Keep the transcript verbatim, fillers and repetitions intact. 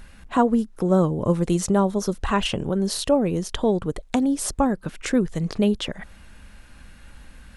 How we glow over these novels of passion when the story is told with any spark of truth and nature.